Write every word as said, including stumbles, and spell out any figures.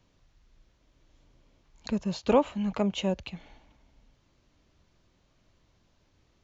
катастрофа на камчатке